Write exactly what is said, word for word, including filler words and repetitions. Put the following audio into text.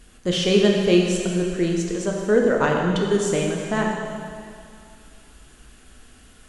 The shaven face of the priest is a further item to the same effect.